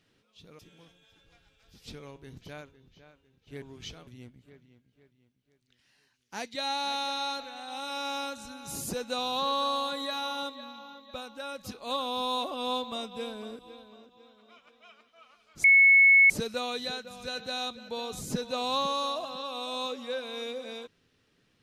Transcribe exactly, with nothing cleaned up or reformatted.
چرا چرا بهتر که روشن می‌کنیم. اگر از صدایم بدت آمده، صدایت زدم با صدای